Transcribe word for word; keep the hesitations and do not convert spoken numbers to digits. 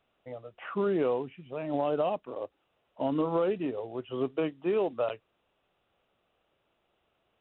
and a trio. She sang light opera on the radio, which was a big deal back